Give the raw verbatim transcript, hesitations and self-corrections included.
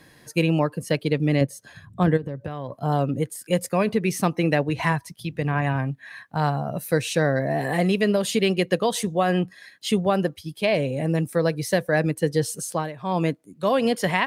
getting more consecutive minutes under their belt. Um, it's it's going to be something that we have to keep an eye on uh, for sure. And even though she didn't get the goal, she won she won the P K. And then for, like you said, for Edmond to just slot it home, it going into half.